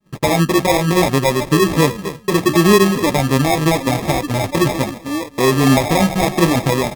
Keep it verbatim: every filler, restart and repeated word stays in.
Estaban preparando la boda de su hijo, pero que tuvieron que abandonar la casa a prisa. Hoy en la granja apenas había